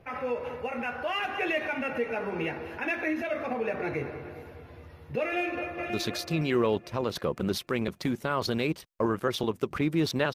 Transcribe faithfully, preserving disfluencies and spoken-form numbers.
ওয়ার্ডা তোয়াক্কে লিয়ে কান্দা থেকে রুমিয়া আমি একটা হিসাবের কথা বলি আপনাকে The sixteen-year-old telescope in the spring of two thousand eight, a reversal of the previous NASA